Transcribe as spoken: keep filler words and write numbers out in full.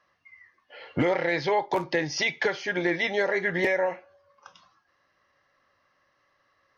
Le réseau compte ainsi que sur les lignes régulières.